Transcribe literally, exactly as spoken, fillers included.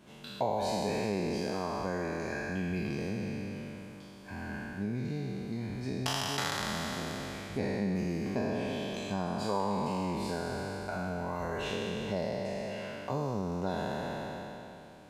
Oh, today is uh, very New Year. Uh, New Year, get me uh, so use uh, more hair. Oh, that.